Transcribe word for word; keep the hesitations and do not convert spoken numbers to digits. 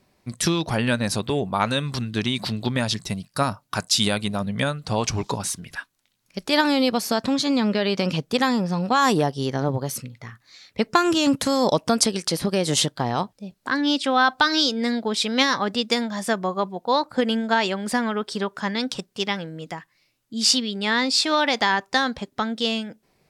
링투 관련해서도 많은 분들이 궁금해하실 테니까 같이 이야기 나누면 더 좋을 것 같습니다. 개띠랑 유니버스와 통신 연결이 된 개띠랑 행성과 이야기 나눠보겠습니다. 백방기행투 어떤 책일지 소개해 주실까요? 네, 빵이 좋아 빵이 있는 곳이면 어디든 가서 먹어보고 그림과 영상으로 기록하는 개띠랑입니다. 이십이 년 시월에 나왔던 백방기행